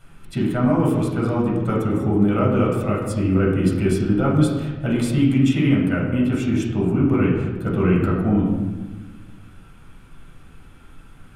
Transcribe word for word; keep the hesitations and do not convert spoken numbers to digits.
Телеканалов рассказал депутат Верховной Рады от фракции «Европейская солидарность» Алексей Гончаренко, отметивший, что выборы, которые, как он